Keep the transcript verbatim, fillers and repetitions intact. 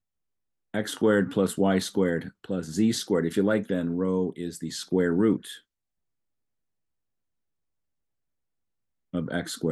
x squared plus y squared plus z squared. If you like, then rho is the square root of x squared.